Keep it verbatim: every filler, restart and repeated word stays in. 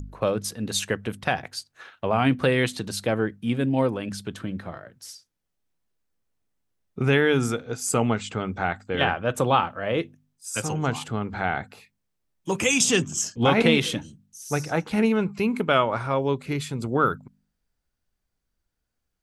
quotes, and descriptive text, allowing players to discover even more links between cards. There is so much to unpack there. Yeah, that's a lot, right? That's so much lot. to unpack. Locations. Locations. I, like, I can't even think about how locations work.